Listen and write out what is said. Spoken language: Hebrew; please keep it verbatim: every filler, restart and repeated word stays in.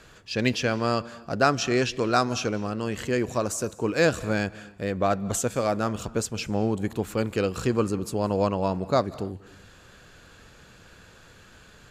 שנית שאמר, אדם שיש לו למה שלמענו יחיה יוכל לשאת כל איך, ובספר האדם מחפש משמעות, ויקטור פרנקל הרחיב על זה בצורה נורא נורא עמוקה, ויקטור